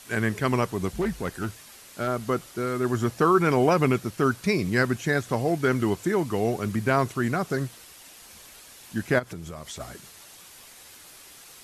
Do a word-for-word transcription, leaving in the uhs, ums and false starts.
and then coming up with a flea flicker. Uh, but uh, there was a third and eleven at the thirteen. You have a chance to hold them to a field goal and be down three nothing. Your captain's offside.